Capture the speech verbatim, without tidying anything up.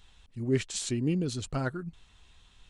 You wish to see me, Missus Packard?